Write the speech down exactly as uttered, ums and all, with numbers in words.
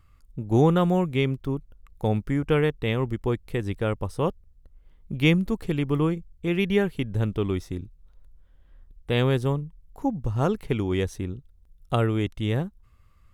"গো" নামৰ গে'মটোত কম্পিউটাৰে তেওঁৰ বিপক্ষে জিকাৰ পাছত গে'মটো খেলিবলৈ এৰি দিয়াৰ সিদ্ধান্ত লৈছিল। তেওঁ এজন খুব ভাল খেলুৱৈ আছিল আৰু এতিয়া